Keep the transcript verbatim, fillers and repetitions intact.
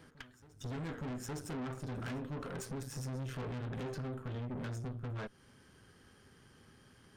Die junge Polizistin machte den Eindruck, als müsste sie sich vor ihren älteren Kollegen erst noch beweisen.